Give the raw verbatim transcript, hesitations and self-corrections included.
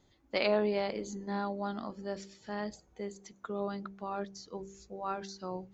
The area is now one of the fastest growing parts of Warsaw.